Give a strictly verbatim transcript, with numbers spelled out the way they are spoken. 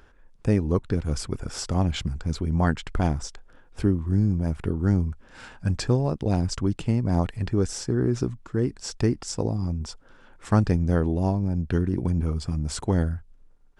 They looked at us with astonishment as we marched past, through room after room, until at last we came out into a series of great state salons, fronting their long and dirty windows on the square.